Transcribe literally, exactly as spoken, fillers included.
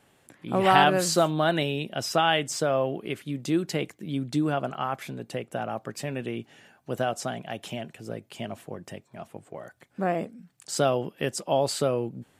you have of... some money aside. So if you do take, you do have an option to take that opportunity without saying, I can't because I can't afford taking off of work. Right. So it's also